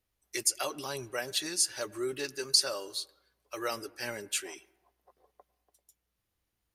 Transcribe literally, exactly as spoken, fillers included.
Its outlying branches have rooted themselves around the parent tree.